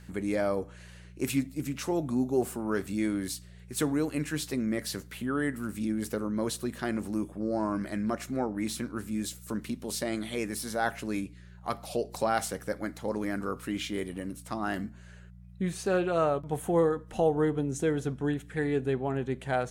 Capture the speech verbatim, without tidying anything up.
video. If you if you troll Google for reviews, it's a real interesting mix of period reviews that are mostly kind of lukewarm and much more recent reviews from people saying, hey, this is actually a cult classic that went totally underappreciated in its time. You said uh, before Paul Reubens, there was a brief period they wanted to cast